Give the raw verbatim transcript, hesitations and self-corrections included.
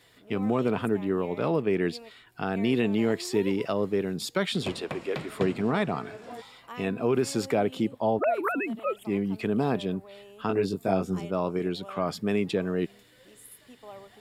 You know, more than one hundred year old elevators uh, need a New York City elevator inspection certificate before you can ride on it. And Otis has got to keep all, you know, you can imagine, hundreds of thousands of elevators across many generations.